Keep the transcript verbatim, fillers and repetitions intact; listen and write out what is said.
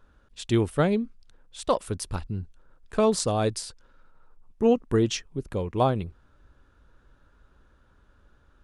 Steel frame, Stopford's pattern, curl sides, broad bridge with gold lining.